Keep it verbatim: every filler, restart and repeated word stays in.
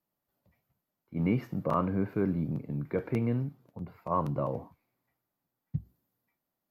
Die nächsten Bahnhöfe liegen in Göppingen und Farndau.